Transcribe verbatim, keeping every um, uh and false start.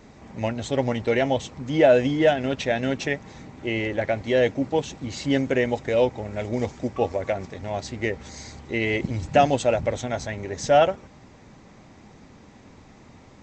Nosotros monitoreamos día a día, noche a noche, eh, la cantidad de cupos y siempre hemos quedado con algunos cupos vacantes, ¿no? Así que eh, instamos a las personas a ingresar.